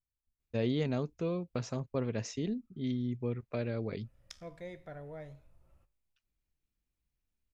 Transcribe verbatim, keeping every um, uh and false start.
De ahí en auto pasamos por Brasil y por Paraguay. Ok, Paraguay.